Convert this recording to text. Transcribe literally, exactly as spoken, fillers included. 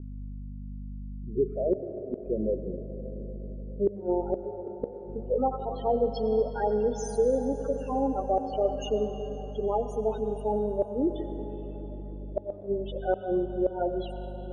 Ja, also es gibt immer ein paar Teile, die einem nicht so gut gefallen, aber ich glaube schon, die meisten Sachen gefallen mir sehr gut. Und ähm, ja, ich